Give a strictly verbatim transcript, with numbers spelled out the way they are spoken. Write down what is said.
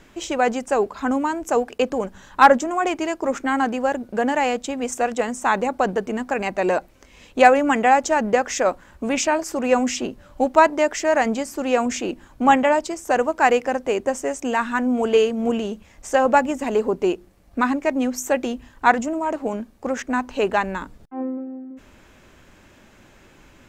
शिवाजी चौक, हनुमान चौक येथून अर्जुनवाड येथील कृष्णा नदीवर गणरायाचे विसर्जन साध्या पद्धतीने करण्यात आले। यावेळी मंडळाचे अध्यक्ष विशाल सूर्यवंशी, उपाध्यक्ष रणजित सूर्यवंशी, मंडळाचे सर्व कार्यकर्ते तसेच लहान मुले मुली सहभागी झाले होते। महानकर न्यूज साठी अर्जुनवाडहून कृष्णात हेगांना।